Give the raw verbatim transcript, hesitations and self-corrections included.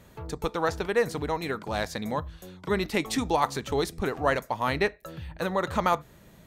to put the rest of it in, so we don't need our glass anymore. We're going to take two blocks of choice, put it right up behind it, and then we're going to come out